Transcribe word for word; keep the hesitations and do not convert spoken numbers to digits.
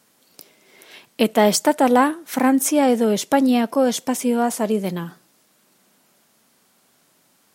Eta estatala Frantzia edo Espainiako espazioaz ari dena.